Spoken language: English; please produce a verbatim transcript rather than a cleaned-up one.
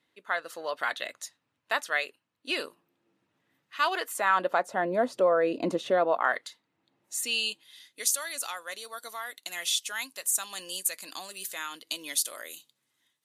be part of the Full Well Project. That's right, you. How would it sound if I turn your story into shareable art? See, your story is already a work of art, and there's strength that someone needs that can only be found in your story.